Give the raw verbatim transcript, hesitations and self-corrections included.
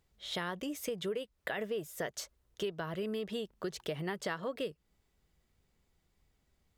शादी से जुड़े कड़वे सच के बारे में भी कुछ कहना चाहोगे?